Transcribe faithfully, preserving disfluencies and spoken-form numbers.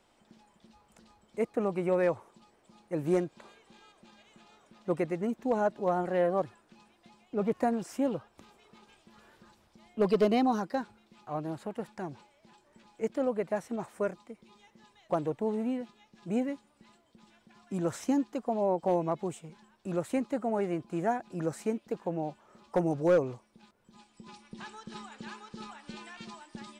Esto es lo que yo veo, el viento, lo que tenés tú a tu alrededor, lo que está en el cielo, lo que tenemos acá, a donde nosotros estamos. Esto es lo que te hace más fuerte cuando tú vives, vives y lo sientes como, como mapuche, y lo sientes como identidad, y lo sientes como, como pueblo.